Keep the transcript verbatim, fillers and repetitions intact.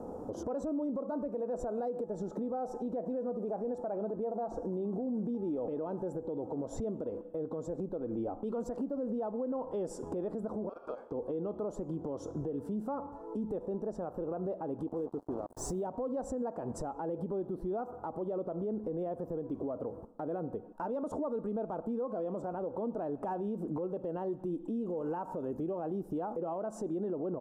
Por eso es muy importante que le des al like, que te suscribas y que actives notificaciones para que no te pierdas ningún vídeo. Pero antes de todo, como siempre, el consejito del día. Mi consejito del día bueno es que dejes de jugar en otros equipos del FIFA y te centres en hacer grande al equipo de tu ciudad. Si apoyas en la cancha al equipo de tu ciudad, apóyalo también en E A F C veinticuatro. Adelante. Habíamos jugado el primer partido, que habíamos ganado contra el Cádiz, gol de penalti y golazo de Tiro Galicia, pero ahora se viene lo bueno.